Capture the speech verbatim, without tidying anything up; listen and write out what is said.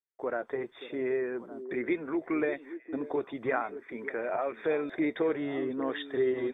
Deci, privind lucrurile în cotidian, fiindcă altfel scriitorii noștri